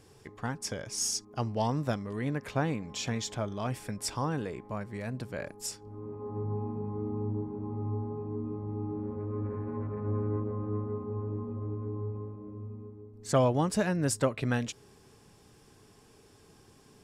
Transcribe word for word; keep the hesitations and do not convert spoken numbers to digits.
practice, and one that Marina claimed changed her life entirely by the end of it. So I want to end this documentary